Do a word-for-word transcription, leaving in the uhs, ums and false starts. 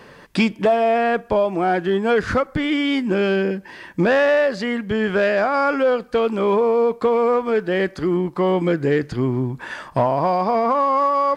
quittaient pas moins d'une chopine, mais ils buvaient à leur tonneau comme des trous, comme des trous. Oh, oh, oh.